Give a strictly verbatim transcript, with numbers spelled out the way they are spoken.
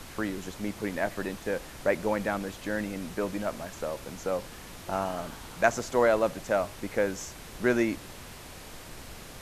free. It was just me putting effort into, right, going down this journey and building up myself. And so um, that's a story I love to tell, because really